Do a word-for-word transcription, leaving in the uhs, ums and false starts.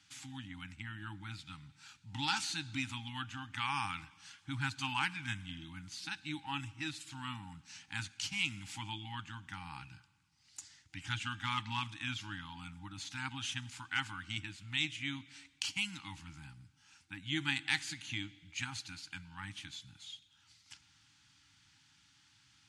for you and hear your wisdom. Blessed be the Lord your God, who has delighted in you and set you on his throne as king for the Lord your God. Because your God loved Israel and would establish him forever, he has made you king over them, that you may execute justice and righteousness.